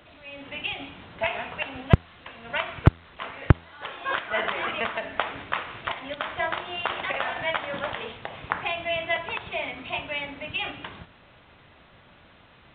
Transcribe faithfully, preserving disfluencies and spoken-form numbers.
Begin. Okay? Swing left, swing right. Good. That's it. You'll tell me, and then you'll see. Penguins attention. Penguins begin.